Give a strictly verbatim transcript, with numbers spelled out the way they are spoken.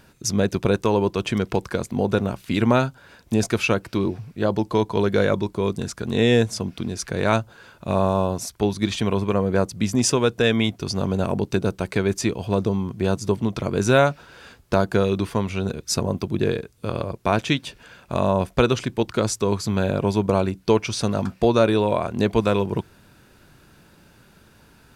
Sme tu preto, lebo točíme podcast Moderná firma. Dneska však tu Jablko, kolega Jablko dneska nie je, som tu dneska ja. A spolu s Grišťom rozberáme viac biznisové témy, to znamená, alebo teda také veci ohľadom viac dovnútra vé zet á. Tak dúfam, že sa vám to bude páčiť. V predošlých podcastoch sme rozobrali to, čo sa nám podarilo a nepodarilo v roku